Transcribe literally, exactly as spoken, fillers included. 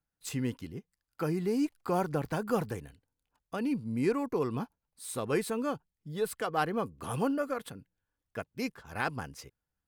छिमेकीले कहिल्यै कर दर्ता गर्दैनन् अनि मेरो टोलमा सबैसँग यसका बारेमा घमण्ड गर्छन्। कति खराब मान्छे!